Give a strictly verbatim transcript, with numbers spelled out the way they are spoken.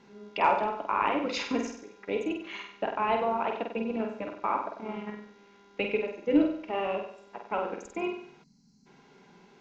gouge out the eye, which was pretty crazy. The eyeball, I kept thinking it was going to pop, and thank goodness it didn't, because I probably would have screamed.